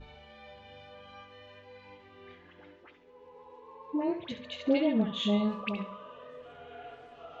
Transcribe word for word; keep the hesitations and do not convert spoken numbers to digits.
Мультик четыре машинки.